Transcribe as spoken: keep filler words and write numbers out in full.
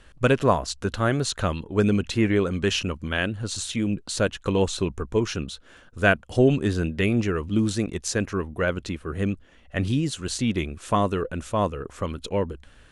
But at last the time has come when the material ambition of man has assumed such colossal proportions that home is in danger of losing its center of gravity for him, and he is receding farther and farther from its orbit.